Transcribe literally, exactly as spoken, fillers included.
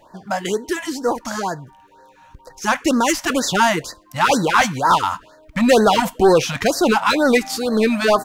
Mein Hintern ist noch dran. Sag dem Meister Bescheid. Ja, ja, ja. Ich bin der Laufbursche. Kannst du eine Angel nicht zu ihm hinwerfen?